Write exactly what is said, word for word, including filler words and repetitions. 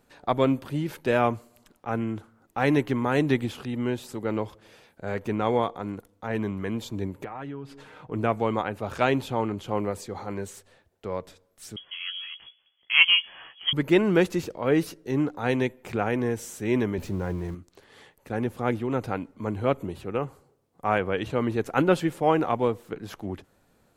aber ein Brief, der an eine Gemeinde geschrieben ist, sogar noch äh, genauer an einen Menschen, den Gaius. Und da wollen wir einfach reinschauen und schauen, was Johannes dort zu. Zu Beginn möchte ich euch in eine kleine Szene mit hineinnehmen. Kleine Frage, Jonathan, man hört mich, oder? Ah, weil ich höre mich jetzt anders wie vorhin, aber ist gut.